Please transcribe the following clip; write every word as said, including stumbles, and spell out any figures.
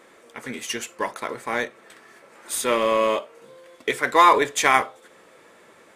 I think it's just Brock that we fight. So if I go out with Char